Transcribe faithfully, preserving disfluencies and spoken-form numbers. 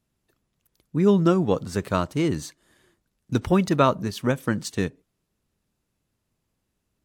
We all know what zakat is. The point about this reference to